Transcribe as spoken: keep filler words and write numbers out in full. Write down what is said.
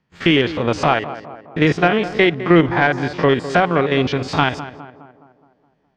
Fears for the site. The Islamic State group has destroyed several ancient sites